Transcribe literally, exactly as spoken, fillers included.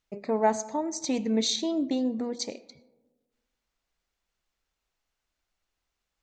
It corresponds to the machine being booted.